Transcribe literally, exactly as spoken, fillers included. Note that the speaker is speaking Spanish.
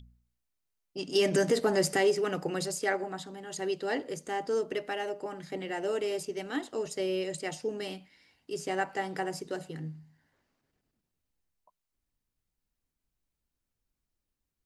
Y, y entonces cuando estáis, bueno, como es así algo más o menos habitual, ¿está todo preparado con generadores y demás o se, o se asume y se adapta en cada situación?